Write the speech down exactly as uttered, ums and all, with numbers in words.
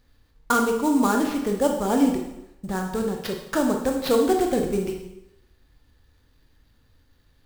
ఆమెకు మానసికంగా బాలేదు. దాంతో నా చొక్కా మొత్తం చొంగతో తడిపింది.